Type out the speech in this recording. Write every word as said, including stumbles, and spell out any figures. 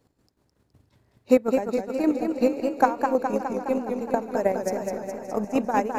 हे बघा जितके मोठे काम होते तितके मोठे काम करायचे अगदी बारीक